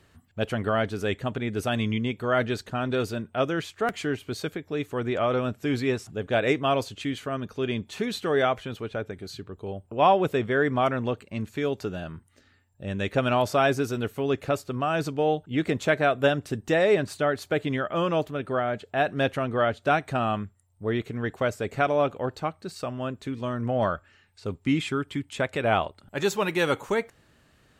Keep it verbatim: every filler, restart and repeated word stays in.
Metron Garage is a company designing unique garages, condos, and other structures specifically for the auto enthusiast. They've got eight models to choose from, including two-story options, which I think is super cool, all with a very modern look and feel to them. And they come in all sizes, and they're fully customizable. You can check out them today and start speccing your own ultimate garage at metron garage dot com, where you can request a catalog or talk to someone to learn more. So be sure to check it out. I just want to give a quick